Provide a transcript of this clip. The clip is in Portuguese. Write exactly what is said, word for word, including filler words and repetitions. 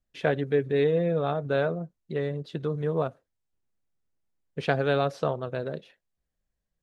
chá de bebê lá dela, e aí a gente dormiu lá. O chá revelação, na verdade.